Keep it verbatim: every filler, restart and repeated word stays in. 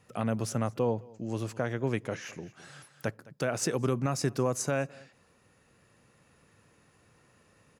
anebo se na to v úvozovkách jako vykašlu. Tak to je asi obdobná situace,